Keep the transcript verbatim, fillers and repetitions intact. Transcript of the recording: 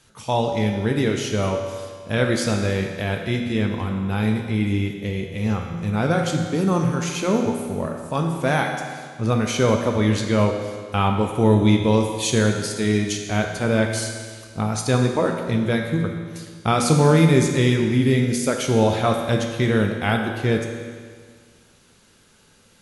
call-in radio show every Sunday at eight p.m. on nine eighty A M. And I've actually been on her show before. Fun fact, I was on her show a couple years ago um, before we both shared the stage at TEDx uh, Stanley Park in Vancouver. Uh, so Maureen is a leading sexual health educator and advocate